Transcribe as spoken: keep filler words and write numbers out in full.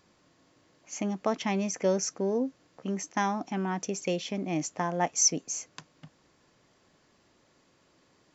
Singapore Chinese Girls' School, Queenstown M R T Station and Starlight Suites